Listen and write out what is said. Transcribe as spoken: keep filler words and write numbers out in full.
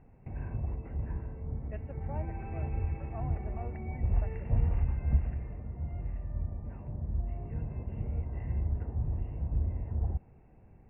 It's a private club for only the most respectable.